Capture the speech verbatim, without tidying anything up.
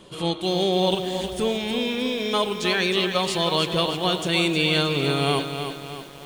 فطور ثم ارجع البصر كرتين ينقلب